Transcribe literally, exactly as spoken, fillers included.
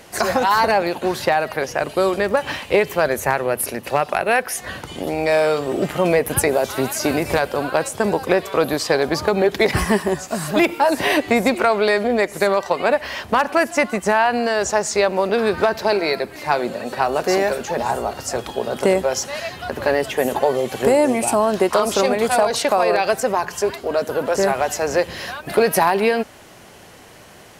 არავის ყურში არაფერს არ გვეუბნება, ერთმანეთს არ ვაცლით ლაპარაკს, უფრო მეტწილად ვიცინით რატომღაც და მოკლედ პროდიუსერებისგან მე პირადად დიდი პრობლემი მექნება ხოლმე, მაგრამ მართლაც ისეთი ძალიან სასიამოვნო ვათვალიერებთ თავიდან ქალაქს, იმიტომ ჩვენ არ ვაქცევთ ყურადღებას, რადგან ეს ჩვენი ყოველდღიურობა. ბერ მნიშვნელოვანი დეტალს, რომელიც აქვს. ხო, რაღაცა ვაქცევთ ყურადღებას რაღაცაზე. მოკლედ ძალიან